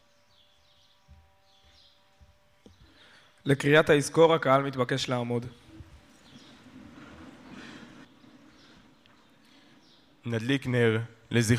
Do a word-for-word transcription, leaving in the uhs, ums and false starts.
לקריאת האזכור הקהל מתבקש לעמוד. נדליק נר לזכרו